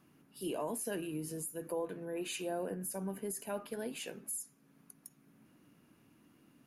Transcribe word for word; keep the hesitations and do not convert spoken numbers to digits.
He also uses the golden ratio in some of his calculations.